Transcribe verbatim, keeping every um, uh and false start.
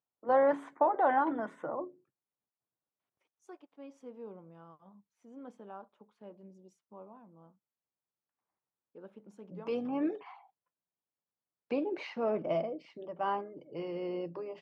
Lara, sporla aran nasıl? Fitness'a gitmeyi seviyorum ya. Sizin mesela çok sevdiğiniz bir spor var mı? Ya da fitness'a gidiyor musunuz? Benim benim şöyle, şimdi ben e, bu